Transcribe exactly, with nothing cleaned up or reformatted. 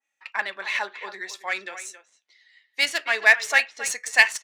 and it will help others find us. Visit my website, the success